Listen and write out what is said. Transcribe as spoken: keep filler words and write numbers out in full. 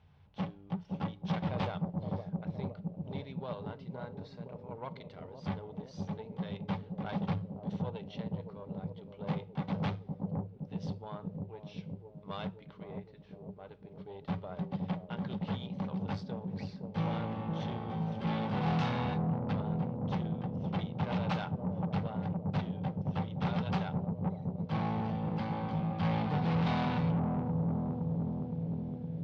to feed Chakadam. I think nearly well, ninety-nine percent of all rock guitarists know this thing. They like to, before they change a chord, like to play this one, which might be created, might have been created by Uncle Keith of the Stones. One, two, three, one, two, three, da da da. One, two, three, da da da.